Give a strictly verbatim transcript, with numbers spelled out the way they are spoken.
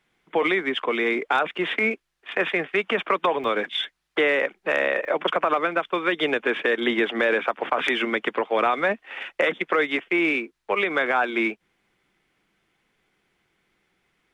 πολύ δύσκολη άσκηση σε συνθήκες πρωτόγνωρες. Και ε, όπως καταλαβαίνετε, αυτό δεν γίνεται σε λίγες μέρες, αποφασίζουμε και προχωράμε. Έχει προηγηθεί πολύ μεγάλη